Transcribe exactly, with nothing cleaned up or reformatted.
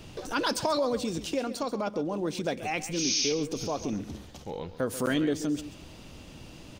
I'm not talking about when she's a kid. I'm talking about the one where she like accidentally kills the fucking her friend or some shit.